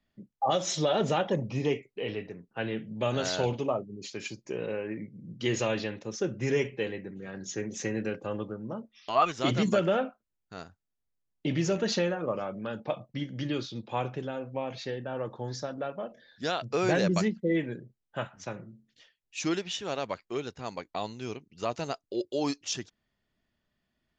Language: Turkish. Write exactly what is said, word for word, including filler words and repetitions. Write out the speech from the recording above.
Asla, zaten direkt eledim. Hani bana He. sordular bunu işte şu e, gezi ajantası, direkt eledim yani seni, seni de tanıdığımdan. Abi zaten bak. Ibiza'da Ha. Ibiza'da şeyler var abi. Ben, pa- bi- biliyorsun partiler var, şeyler var, konserler var. Ya Ben öyle bizi bak. şeydi. Ha sen. Şöyle bir şey var ha bak, öyle tamam bak, anlıyorum. Zaten o, o şekilde